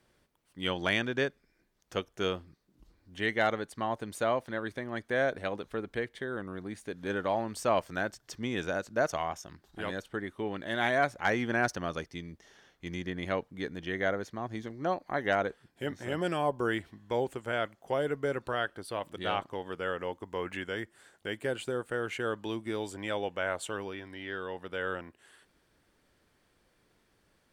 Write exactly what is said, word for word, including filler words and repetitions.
you know, landed it, took the jig out of its mouth himself and everything like that, held it for the picture and released it, did it all himself. And that, to me, is that's that's awesome. Yep. I mean, that's pretty cool. And, and I asked, I even asked him, I was like, do you, you need any help getting the jig out of its mouth? He's like, no, I got it. Him, so, him and Aubrey both have had quite a bit of practice off the yep. dock over there at Okoboji. They they catch their fair share of bluegills and yellow bass early in the year over there, and